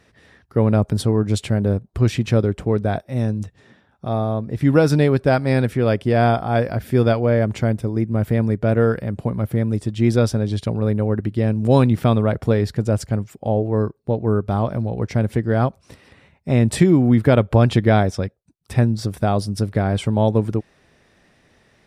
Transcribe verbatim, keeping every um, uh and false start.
growing up. And so we're just trying to push each other toward that end. Um, if you resonate with that, man, if you're like, yeah, I, I feel that way. I'm trying to lead my family better and point my family to Jesus, and I just don't really know where to begin. One, you found the right place, because that's kind of all we're, what we're about and what we're trying to figure out. And two, we've got a bunch of guys, like tens of thousands of guys from all over the